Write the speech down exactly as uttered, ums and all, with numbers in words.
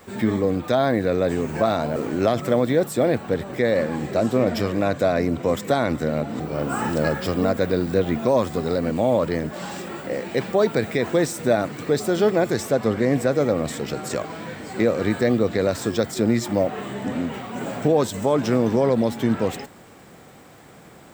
più lontani dall'area urbana. L'altra motivazione è perché intanto è una giornata importante, una, una giornata del, del ricordo, delle memorie, e, e poi perché questa, questa giornata è stata organizzata da un'associazione. Io ritengo che l'associazionismo può svolgere un ruolo molto importante.